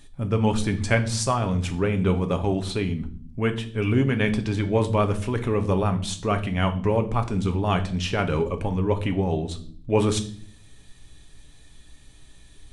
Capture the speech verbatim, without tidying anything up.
and the most intense silence reigned over the whole scene, which, illuminated as it was by the flicker of the lamps striking out broad patterns of light and shadow upon the rocky walls, was a